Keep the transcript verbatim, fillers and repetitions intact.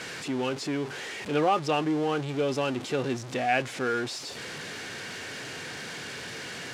if you want to. In the Rob Zombie one, he goes on to kill his dad first.